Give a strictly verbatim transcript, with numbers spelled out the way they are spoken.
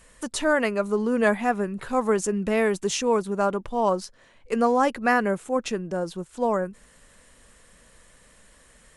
The turning of the lunar heaven covers and bears the shores without a pause, in the like manner fortune does with Florence.